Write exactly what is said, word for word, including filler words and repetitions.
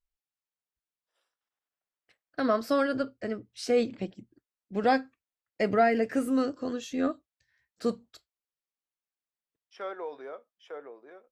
Tamam, sonra da hani şey, peki Burak Ebra'yla kız mı konuşuyor? Tut. Şöyle oluyor, şöyle oluyor.